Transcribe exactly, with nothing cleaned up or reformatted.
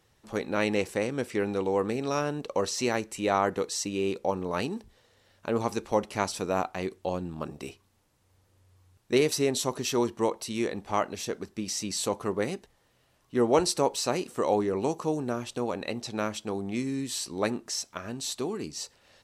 point nine F M if you're in the Lower Mainland, or C I T R dot C A online, and we'll have the podcast for that out on Monday. The A F C N Soccer Show is brought to you in partnership with B C Soccer Web, your one-stop site for all your local, national and international news, links and stories.